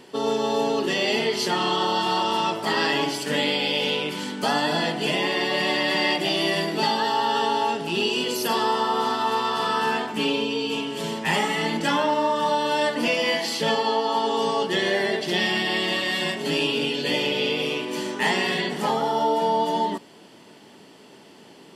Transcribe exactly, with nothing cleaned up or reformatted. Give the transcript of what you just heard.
Foolish oft I stray, but yet in love he sought me, and on his shoulder gently laid, and home